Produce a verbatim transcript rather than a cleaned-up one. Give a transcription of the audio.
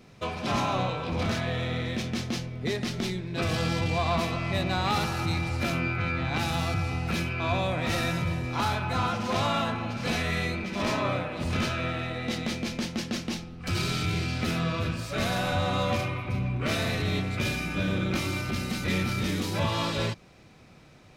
If you know all cannot keep something out, or in, I've got one thing more to say. Keep yourself ready to move if you want to.